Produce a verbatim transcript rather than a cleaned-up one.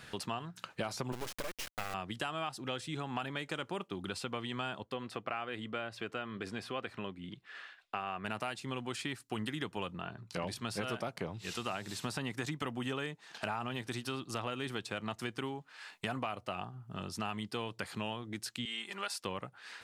Locman. Já jsem Luboš Preč. A vítáme vás u dalšího Moneymaker Reportu, kde se bavíme o tom, co právě hýbe světem biznisu a technologií. A my natáčíme, Luboši, v pondělí dopoledne. Jo, kdy jsme se, je to tak, jo. Je to tak, když jsme se někteří probudili ráno, někteří to zahlédli již večer na Twitteru. Jan Bárta, známý to technologický investor,